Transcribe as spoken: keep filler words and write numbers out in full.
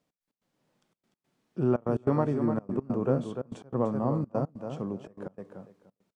La regió meridional d'Hondures conserva el nom de Choluteca.